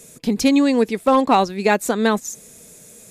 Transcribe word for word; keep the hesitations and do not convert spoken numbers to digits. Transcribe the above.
Continuing with your phone calls, if you got something else.